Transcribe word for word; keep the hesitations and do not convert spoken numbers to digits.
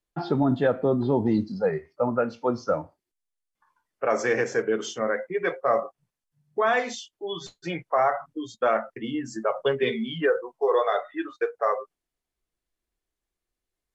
Bom dia a todos os ouvintes aí. Estamos à disposição. Prazer receber o senhor aqui, deputado. Quais os impactos da crise, da pandemia do coronavírus, deputado,